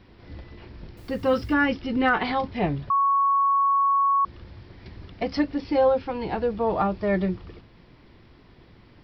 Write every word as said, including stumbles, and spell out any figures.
that those guys did not help him. It took the sailor from the other boat out there to